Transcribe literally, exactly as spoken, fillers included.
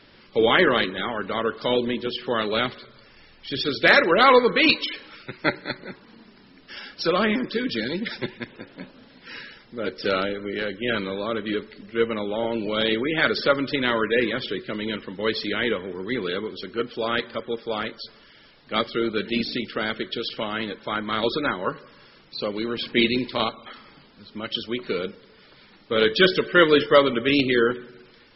Hawaii right now. Our daughter called me just before I left. She says, Dad, we're out on the beach. I said, I am too, Jenny. But, uh, we again, a lot of you have driven a long way. We had a seventeen-hour day yesterday coming in from Boise, Idaho, where we live. It was a good flight, couple of flights. Got through the D C traffic just fine at five miles an hour. So we were speeding top as much as we could. But it's just a privilege, brother, to be here.